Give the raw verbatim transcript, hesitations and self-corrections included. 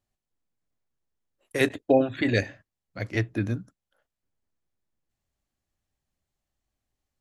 Et bonfile. Bak et dedin.